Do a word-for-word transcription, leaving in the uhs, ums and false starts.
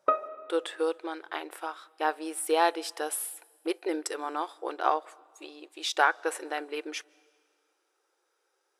Dort hört man einfach, ja, wie sehr dich das mitnimmt immer noch und auch wie, wie stark das in deinem Leben spielt.